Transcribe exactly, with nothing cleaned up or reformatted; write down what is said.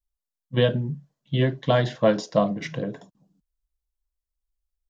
werden hier gleichfalls dargestellt.